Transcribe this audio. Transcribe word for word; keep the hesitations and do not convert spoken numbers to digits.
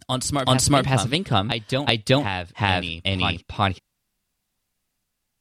on smart on passive smart income, passive income. I don't I don't have, have any, any podcast.